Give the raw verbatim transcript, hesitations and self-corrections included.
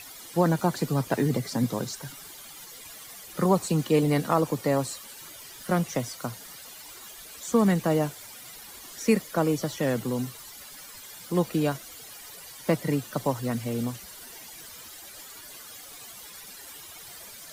vuonna kaksituhattayhdeksäntoista. Ruotsinkielinen alkuteos Francesca. Suomentaja Sirkka-Liisa Sjöblom. Lukija Petriikka Pohjanheimo.